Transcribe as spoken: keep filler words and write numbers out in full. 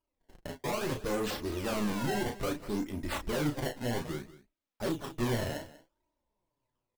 All of those will run a more breakthrough in display technology, H D R.